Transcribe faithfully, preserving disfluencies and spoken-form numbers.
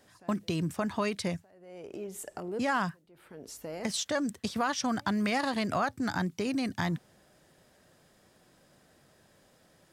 und dem von heute. Ja, es stimmt. Ich war schon an mehreren Orten, an denen ein